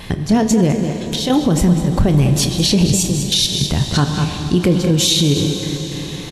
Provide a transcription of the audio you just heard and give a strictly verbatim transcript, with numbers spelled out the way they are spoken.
你知道这个生活上面的困难其实是很现实的。好，一个就是